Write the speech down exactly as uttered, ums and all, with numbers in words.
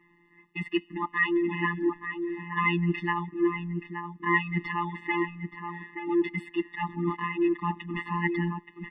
Es gibt nur einen Herrn, nur einen, einen Glauben, einen Glauben, eine Taufe, eine Taufe. Und es gibt auch nur einen Gott und Vater.